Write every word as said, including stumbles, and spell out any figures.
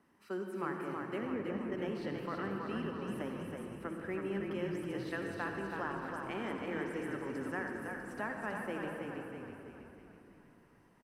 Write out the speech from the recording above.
Foods Market, they're your destination for unbeatable savings. From premium gifts to show-stopping flowers and irresistible desserts. Start by saving